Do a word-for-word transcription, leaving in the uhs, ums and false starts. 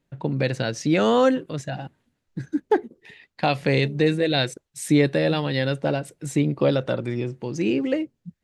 Conversación, o sea, café desde las siete de la mañana hasta las cinco de la tarde, si es posible.